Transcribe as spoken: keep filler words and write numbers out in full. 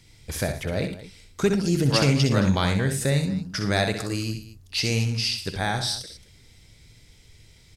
effect, right? Couldn't even right, changing right. a minor thing dramatically change the past?